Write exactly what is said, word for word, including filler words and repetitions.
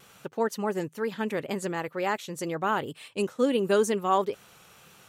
Supports more than three hundred enzymatic reactions in your body, including those involved in